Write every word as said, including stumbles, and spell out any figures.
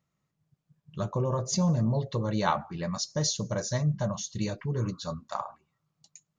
La colorazione è molto variabile ma spesso presentano striature orizzontali.